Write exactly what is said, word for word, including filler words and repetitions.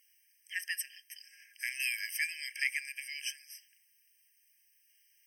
It's been so helpful. I know, I feel them unpacking the devotions.